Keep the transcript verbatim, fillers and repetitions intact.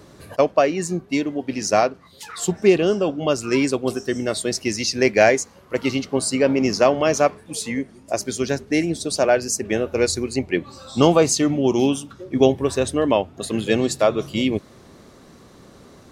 Está o país inteiro mobilizado, superando algumas leis, algumas determinações que existem legais, para que a gente consiga amenizar o mais rápido possível as pessoas já terem os seus salários recebendo através do seguro-desemprego. Não vai ser moroso igual um processo normal. Nós estamos vendo um estado aqui...